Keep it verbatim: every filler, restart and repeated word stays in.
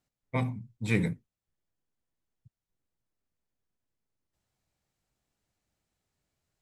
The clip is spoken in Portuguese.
Hum, Diga.